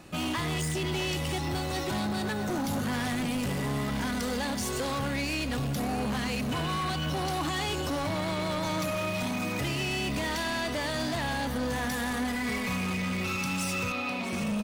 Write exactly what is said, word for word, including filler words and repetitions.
Ay kilig at mga drama ng buhay, ang love story ng buhay mo at buhay ko. Brigada Love Life.